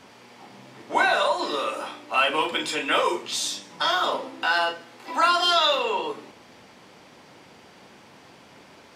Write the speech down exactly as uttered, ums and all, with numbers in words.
Well, uh, I'm open to notes. Oh, uh, bravo!